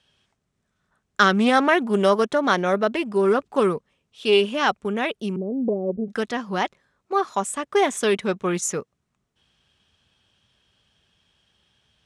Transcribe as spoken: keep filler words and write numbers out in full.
আমি আমাৰ গুণগত মানৰ বাবে গৌৰৱ কৰোঁ, সেয়েহে আপোনাৰ ইমান বেয়া অভিজ্ঞতা হোৱাত মই সঁচাকৈয়ে আচৰিত হৈ পৰিছোঁ।